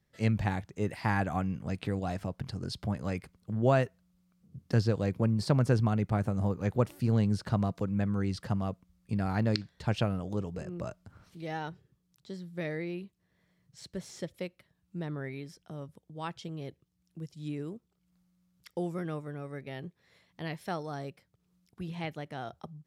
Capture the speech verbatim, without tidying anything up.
impact it had on like your life up until this point. Like, what does it like when someone says Monty Python the whole like what feelings come up, what memories come up? You know, I know you touched on it a little bit, but yeah, just very specific memories of watching it with you over and over and over again. And I felt like we had like a, a